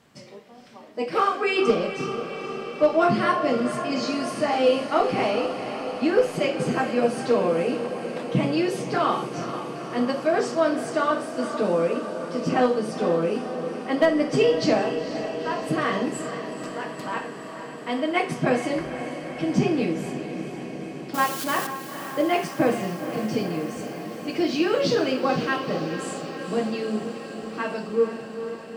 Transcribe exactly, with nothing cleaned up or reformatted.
They can't read it, but what happens is you say, okay, you six have your story, can you start? And the first one starts the story, to tell the story, and then the teacher claps hands, clap, clap, and the next person continues. Clap, clap, the next person continues. Because usually what happens when you have a group